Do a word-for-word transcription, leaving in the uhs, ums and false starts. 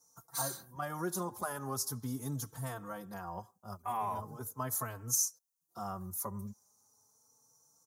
I, my original plan was to be in Japan right now um, oh. you know, with my friends um, from